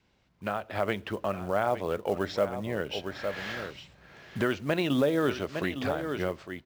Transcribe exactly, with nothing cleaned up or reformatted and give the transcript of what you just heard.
not having to unravel it over seven years. Over seven years. There's many layers of free time. You have free